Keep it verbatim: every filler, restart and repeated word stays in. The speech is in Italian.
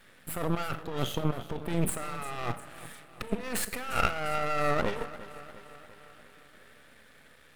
formato insomma potenza tedesca.